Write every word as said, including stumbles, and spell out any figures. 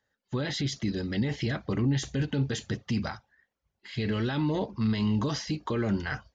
Fue asistido en Venecia por un experto en perspectiva, Gerolamo Mengozzi Colonna.